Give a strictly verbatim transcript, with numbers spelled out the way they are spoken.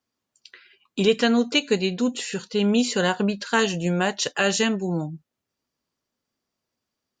Il est à noter que des doutes furent émis sur l'arbitrage du match Agen-Beaumont.